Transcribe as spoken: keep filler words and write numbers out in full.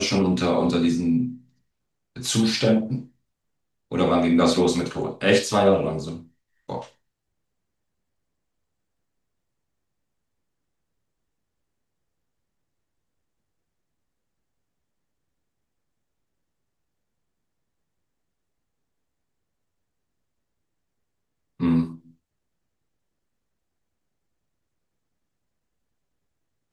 schon unter, unter diesen Zuständen? Oder wann ging das los mit Corona? Echt zwei Jahre lang so? Boah. Hm.